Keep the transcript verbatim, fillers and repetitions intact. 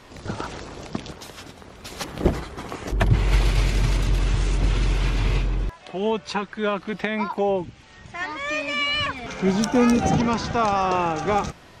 到着悪天候、無事点に着きましたが、